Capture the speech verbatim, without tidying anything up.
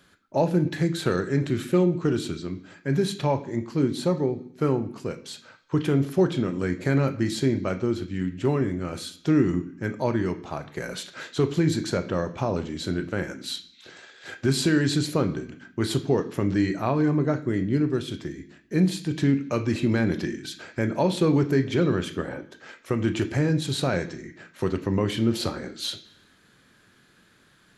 often takes her into film criticism, and this talk includes several film clips, which unfortunately cannot be seen by those of you joining us through an audio podcast, so please accept our apologies in advance. This series is funded with support from the Aoyama Gakuin University Institute of the Humanities, and also with a generous grant from the Japan Society for the Promotion of Science.